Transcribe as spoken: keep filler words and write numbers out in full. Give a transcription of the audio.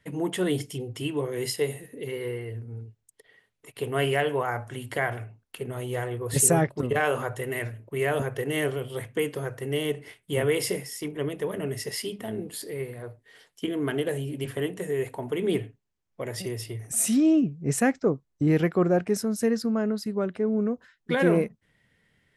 Es mucho de instintivo a veces, eh, de que no hay algo a aplicar, que no hay algo, sino Exacto. cuidados a tener, cuidados a tener, respetos a tener, y a veces simplemente, bueno, necesitan, eh, tienen maneras di- diferentes de descomprimir, por así Eh, decir. Sí, exacto. Y recordar que son seres humanos igual que uno y que Claro,